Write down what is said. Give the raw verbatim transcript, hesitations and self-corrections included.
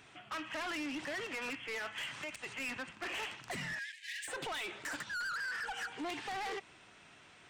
I'm telling you, you couldn't give me chill. Fix it, Jesus. It's a plate. Make for her.